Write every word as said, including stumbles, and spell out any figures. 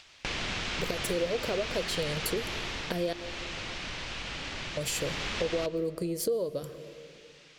bukateerwaho Kabaka Kintu aya obwa buri izooba